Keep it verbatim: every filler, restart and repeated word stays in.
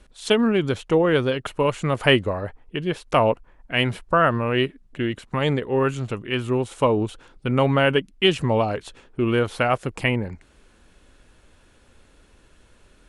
Similarly to the story of the expulsion of Hagar, it is thought aims primarily to explain the origins of Israel's foes, the nomadic Ishmaelites who lived south of Canaan.